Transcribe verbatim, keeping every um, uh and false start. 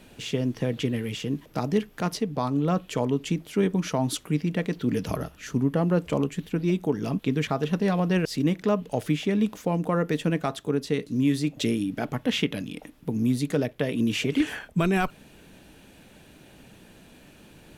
Third generation, তাদের কাছে বাংলা চলচ্চিত্র এবং সংস্কৃতিটাকে তুলে ধরা। শুরুটা আমরা চলচ্চিত্র দিয়েই করলাম, কিন্তু সাথে সাথে আমাদের সিনে ক্লাব অফিসিয়ালি ফর্ম করার পেছনে কাজ করেছে মিউজিক যেই ব্যাপারটা সেটা নিয়ে, এবং মিউজিক্যাল একটা ইনিশিয়েটিভ। মানে